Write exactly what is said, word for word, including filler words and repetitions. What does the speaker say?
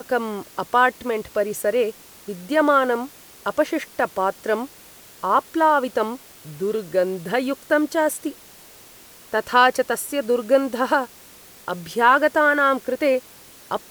अस्माकम् अपार्टमेण्ट् परिसरे विद्यमानम् अपशिष्टपात्रम् आप्लावितं दुर्गन्धयुक्तं च अस्ति, तथा च तस्य दुर्गन्धः अभ्यागतानां कृते